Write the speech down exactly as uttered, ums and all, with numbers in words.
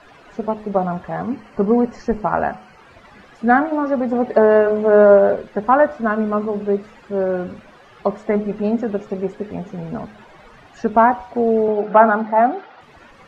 w przypadku Banana Camp to były trzy fale. Tsunami może być, w, w, te fale tsunami mogą być w odstępie pięciu do czterdziestu pięciu minut. W przypadku Banana Camp